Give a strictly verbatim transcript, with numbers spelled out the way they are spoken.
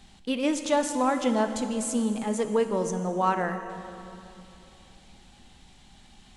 It is just large enough to be seen as it wiggles in the water.